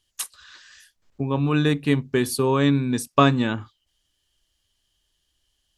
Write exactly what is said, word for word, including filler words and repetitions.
Pongámosle que empezó en España.